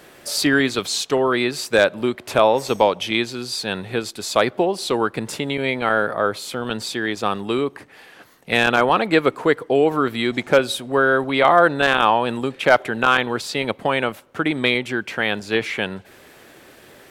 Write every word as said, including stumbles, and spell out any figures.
series of stories that Luke tells about Jesus and his disciples. So we're continuing our, our sermon series on Luke. And I want to give a quick overview because where we are now in Luke chapter nine, we're seeing a point of pretty major transition.